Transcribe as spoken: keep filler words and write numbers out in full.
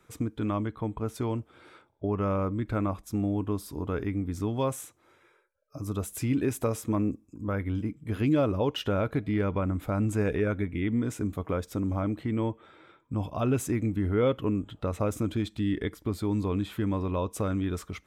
mit Dynamikkompression oder Mitternachtsmodus oder irgendwie sowas. Also das Ziel ist, dass man bei geringer Lautstärke, die ja bei einem Fernseher eher gegeben ist im Vergleich zu einem Heimkino, noch alles irgendwie hört. Und das heißt natürlich, die Explosion soll nicht viermal so laut sein wie das Gespräch